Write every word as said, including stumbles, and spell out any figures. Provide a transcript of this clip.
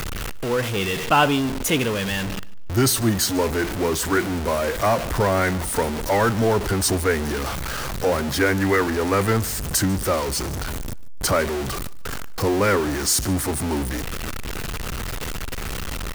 or hate it. Bobby, take it away, man. This week's Love It was written by Op Prime from Ardmore, Pennsylvania, on January eleventh, two thousand. Titled, Hilarious Spoof of Movie.